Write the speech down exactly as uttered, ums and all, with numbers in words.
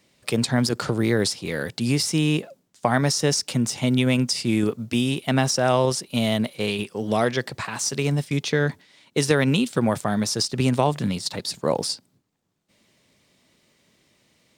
In terms of careers here, do you see pharmacists continuing to be M S Ls in a larger capacity in the future? Is there a need for more pharmacists to be involved in these types of roles?